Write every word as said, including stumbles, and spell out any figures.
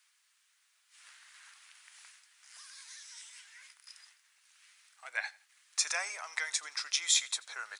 Hi there. Today I'm going to introduce you to Pyramid